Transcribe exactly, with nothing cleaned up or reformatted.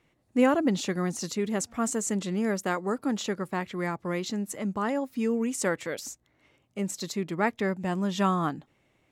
The Audubon Sugar Institute has process engineers that work on sugar factory operations and biofuel researchers. Institute Director Ben Lejean.